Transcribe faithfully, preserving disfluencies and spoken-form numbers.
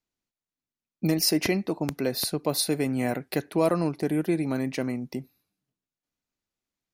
Nel Seicento complesso passò ai Venier che attuarono ulteriori rimaneggiamenti.